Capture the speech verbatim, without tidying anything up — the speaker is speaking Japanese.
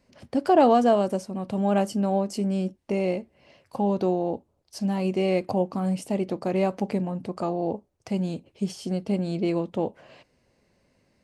だからわざわざその友達のお家に行ってコードをつないで交換したりとかレアポケモンとかを手に必死に手に入れようと。